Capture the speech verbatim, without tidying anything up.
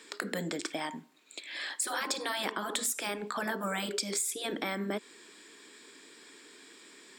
gebündelt werden. So hat die neue Autoscan Collaborative C M M